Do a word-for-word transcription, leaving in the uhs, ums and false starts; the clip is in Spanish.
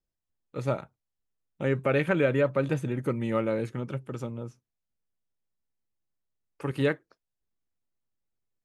O sea, a mi pareja le daría falta salir conmigo a la vez, con otras personas. Porque ya,